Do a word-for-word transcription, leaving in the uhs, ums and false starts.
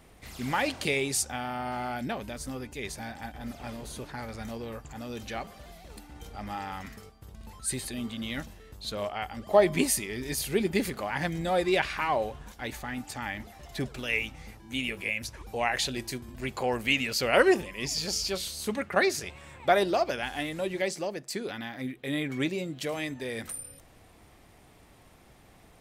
In my case, uh, no, that's not the case. I, I, I also have another another job. I'm a system engineer, so I, I'm quite busy. It's really difficult. I have no idea how I find time to play video games or actually to record videos or everything. It's just just super crazy. But I love it, and I know you guys love it too. And I and I really enjoying the